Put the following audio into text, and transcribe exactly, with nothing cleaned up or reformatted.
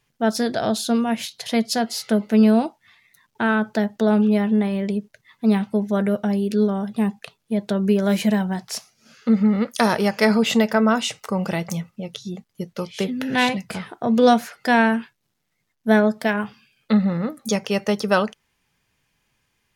dvacet osm až třicet stupňů a teploměr nejlíp a nějakou vodu a jídlo, nějak je to bíložravec. Uh-huh. A jakého šneka máš konkrétně? Jaký je to typ Šnek, šneka? Oblovka velká. Uh-huh. Jak je teď velký?